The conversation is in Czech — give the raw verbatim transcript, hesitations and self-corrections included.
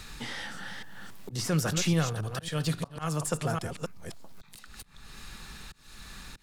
Když jsem začínal, nebo tak na těch patnáct dvacet let,